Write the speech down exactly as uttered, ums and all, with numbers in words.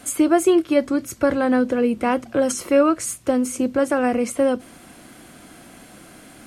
seves inquietuds per la neutralitat les féu extensibles a la resta de